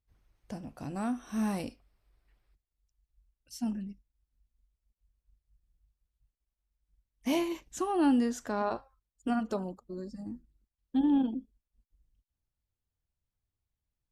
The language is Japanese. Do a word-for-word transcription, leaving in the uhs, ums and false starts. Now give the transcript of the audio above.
たのかな。はい。そうなんです。えー、そうなんですか？なんとも偶然。うん。